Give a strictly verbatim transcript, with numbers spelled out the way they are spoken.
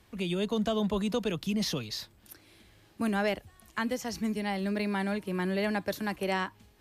Porque yo he contado un poquito, pero ¿quiénes sois? Bueno, a ver, antes has mencionado el nombre Imanol, que Imanol era una persona que era